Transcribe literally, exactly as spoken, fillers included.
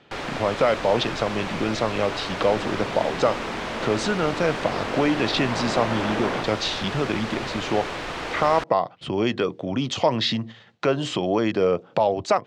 在保险上面理论上要提高所谓的保障，可是呢，在法规的限制上面，一个比较奇特的一点是说，它把所谓的鼓励创新跟所谓的保障